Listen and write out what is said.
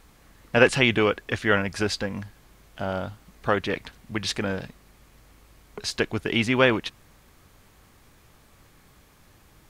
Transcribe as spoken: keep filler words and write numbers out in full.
Now that's how you do it if you're an existing uh, project. We're just going to stick with the easy way, which